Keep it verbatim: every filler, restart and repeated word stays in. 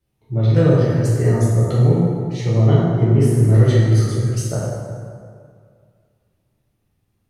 Важлива для християнства тому, що вона є місцем народження Ісуса Христа.